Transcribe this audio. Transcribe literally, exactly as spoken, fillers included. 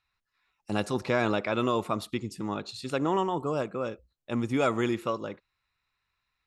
And I told Karen, like, I don't know if I'm speaking too much. She's like, no, no, no, go ahead, go ahead. And with you, I really felt like